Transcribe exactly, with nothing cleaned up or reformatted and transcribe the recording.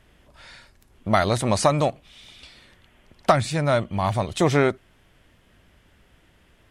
买了这么三栋，但是现在麻烦了，就是